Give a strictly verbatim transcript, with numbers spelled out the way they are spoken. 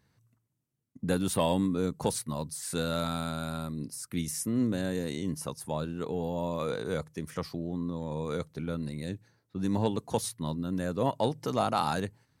Det du sa om kostnadsskvisen med innsatsvarer og økt inflasjon og økte lønninger, så de må holde kostnadene ned også. Alt det der er